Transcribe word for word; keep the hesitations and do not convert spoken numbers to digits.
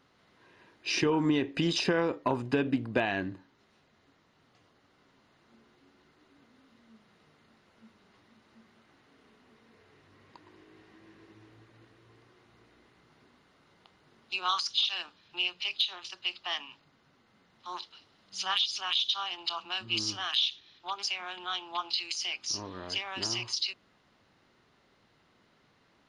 Show me a picture of the Big Ben. You asked show me a picture of the Big Ben. Alt slash slash tie-in dot mobi slash one zero nine one two six zero six two.